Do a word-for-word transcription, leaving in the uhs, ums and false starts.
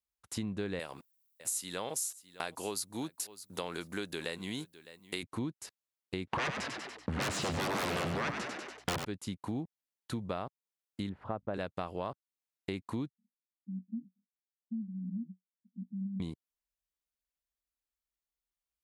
Tine de l'herbe. Silence, à grosses gouttes, dans le bleu de la nuit. Écoute, écoute. Voici la boîte. Un petit coup, tout bas. Il frappe à la paroi. Écoute. Mi.